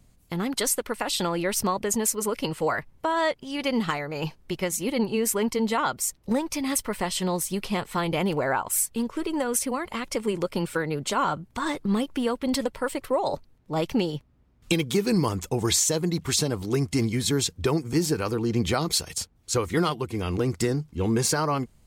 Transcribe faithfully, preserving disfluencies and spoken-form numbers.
And I'm just the professional your small business was looking for. But you didn't hire me because you didn't use LinkedIn Jobs. LinkedIn has professionals you can't find anywhere else, including those who aren't actively looking for a new job, but might be open to the perfect role, like me. In a given month, over seventy percent of LinkedIn users don't visit other leading job sites. So if you're not looking on LinkedIn, you'll miss out on